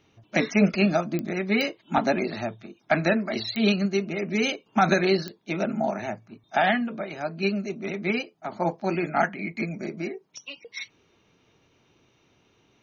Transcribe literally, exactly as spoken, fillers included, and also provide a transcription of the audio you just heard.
By thinking of the baby, mother is happy. And then by seeing the baby, mother is even more happy. And by hugging the baby, hopefully not eating baby,